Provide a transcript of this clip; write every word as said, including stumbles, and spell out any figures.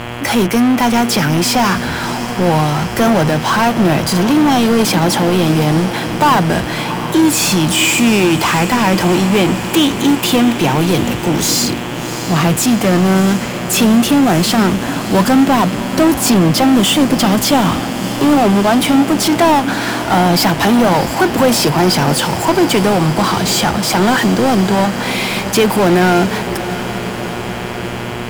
可以跟大家讲一下，我跟我的 partner 就是另外一位小丑演员 Bob 一起去台大儿童医院第一天表演的故事。我还记得呢，前一天晚上我跟 Bob 都紧张的睡不着觉，因为我们完全不知道呃小朋友会不会喜欢小丑，会不会觉得我们不好笑，想了很多很多。结果呢，